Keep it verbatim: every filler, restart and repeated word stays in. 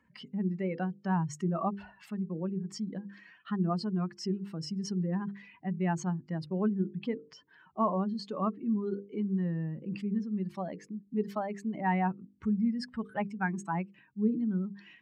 kandidater, der stiller op for de borgerlige partier, har også nok til, for at sige det som det er, at være sig deres borgerlighed bekendt, og også stå op imod en, øh, en kvinde som Mette Frederiksen. Mette Frederiksen er jeg politisk på rigtig mange stræk uenig med,